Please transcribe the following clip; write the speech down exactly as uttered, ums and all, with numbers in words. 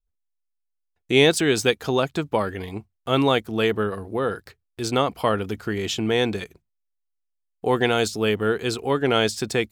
The answer is that collective bargaining, unlike labor or work, is not part of the creation mandate. Organized labor is organized to take